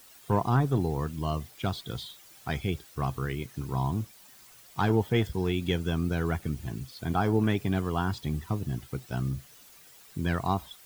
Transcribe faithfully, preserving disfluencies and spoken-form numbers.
For I, the Lord, love justice. I hate robbery and wrong. I will faithfully give them their recompense, and I will make an everlasting covenant with them. Their off